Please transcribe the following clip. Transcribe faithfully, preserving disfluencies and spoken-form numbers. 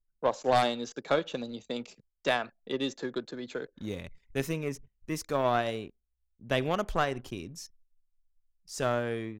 Ross Lyon is the coach, and then you think, damn, it is too good to be true. Yeah. The thing is, this guy, they want to play the kids, so